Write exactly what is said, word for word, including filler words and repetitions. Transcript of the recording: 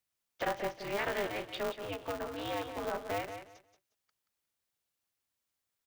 Tras estudiar Derecho y Economía en Budapest,